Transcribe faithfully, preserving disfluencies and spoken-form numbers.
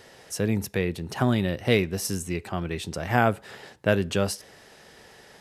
settings page and telling it, hey, this is the accommodations I have, that adjusts